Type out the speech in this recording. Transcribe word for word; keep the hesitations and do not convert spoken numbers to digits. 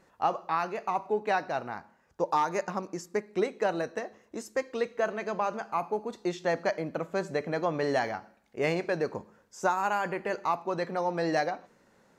अब आगे आपको क्या करना है, तो आगे हम इस पे क्लिक कर लेते हैं। इस पे क्लिक करने के बाद में आपको कुछ इस टाइप का इंटरफेस देखने को मिल जाएगा। यहीं पे देखो सारा डिटेल आपको देखने को मिल जाएगा।